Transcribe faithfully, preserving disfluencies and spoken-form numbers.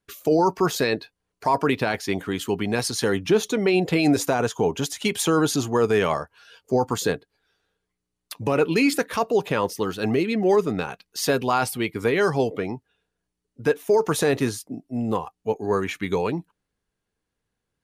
four percent property tax increase will be necessary just to maintain the status quo, just to keep services where they are, four percent. But at least a couple councillors, and maybe more than that, said last week they are hoping that four percent is not where we should be going.